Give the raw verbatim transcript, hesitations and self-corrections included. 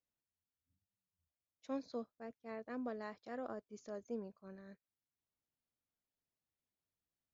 چون صحبت کردن با لهجه رو عادی سازی میکنن